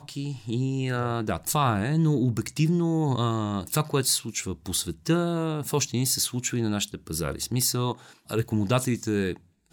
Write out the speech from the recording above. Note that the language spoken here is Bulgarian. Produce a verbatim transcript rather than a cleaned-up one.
И а, да, това е, но обективно а, това, което се случва по света, в още ни се случва и на нашите пазари. В смисъл, рекламодателите